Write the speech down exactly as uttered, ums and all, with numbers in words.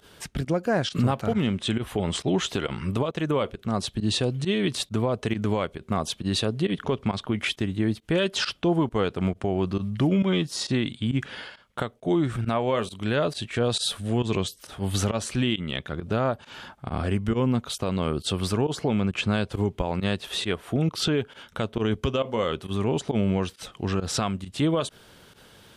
предлагая что-то. Напомним телефон слушателям. два три два пятнадцать пятьдесят девять, два три два пятнадцать пятьдесят девять, код Москвы четыреста девяносто пять. Что вы по этому поводу думаете и какой, на ваш взгляд, сейчас возраст взросления, когда ребенок становится взрослым и начинает выполнять все функции, которые подобают взрослому, может уже сам детей воспитывать?